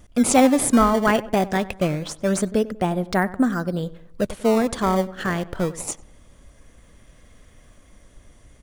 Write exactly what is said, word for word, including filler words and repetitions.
Instead of a small white bed like theirs, there was a big bed of dark mahogany with four tall, high posts.